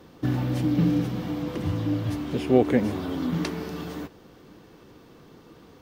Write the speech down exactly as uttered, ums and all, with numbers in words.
Just walking